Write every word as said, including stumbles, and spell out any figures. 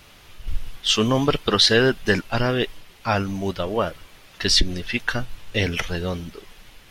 Su nombre procede del árabe "al-Mudawwar", que significa "el redondo".